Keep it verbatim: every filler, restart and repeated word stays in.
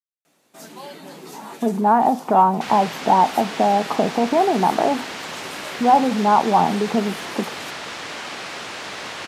was not as strong as that of the closer family members. Red is not one because it's